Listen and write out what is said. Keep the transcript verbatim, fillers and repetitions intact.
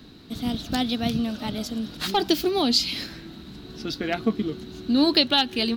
S-ar sparge pe ginocare, sunt foarte frumoși. Să speria copilul? Nu, că îi plac, el